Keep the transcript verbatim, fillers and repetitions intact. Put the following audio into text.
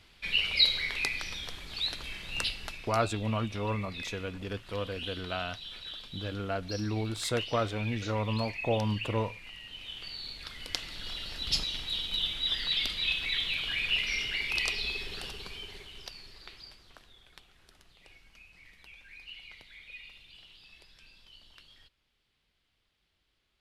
Quasi uno al giorno, diceva il direttore della, della, dell'U L S, quasi ogni giorno contro